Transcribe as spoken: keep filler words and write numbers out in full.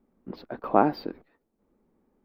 It's a classic.